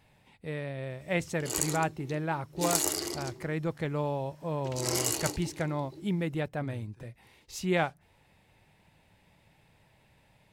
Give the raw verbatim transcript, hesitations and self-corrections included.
eh, essere privati dell'acqua eh, credo che lo oh, capiscano immediatamente, sia